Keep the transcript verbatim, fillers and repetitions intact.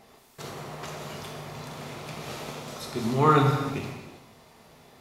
Good morning.